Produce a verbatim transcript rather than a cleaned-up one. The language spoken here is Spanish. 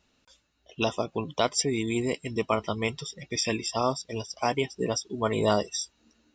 La facultad se divide en departamentos especializados en las áreas de las humanidades.